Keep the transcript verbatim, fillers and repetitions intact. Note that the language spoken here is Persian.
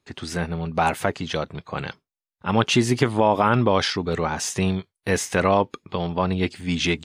که تو ذهنمون برفک ایجاد میکنه. اما چیزی که واقعاً باهاش روبرو هستیم، اضطراب به عنوان یک ویژگی